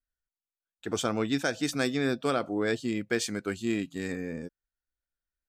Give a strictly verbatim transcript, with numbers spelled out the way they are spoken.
Και προσαρμογή θα αρχίσει να γίνεται τώρα που έχει πέσει η μετοχή και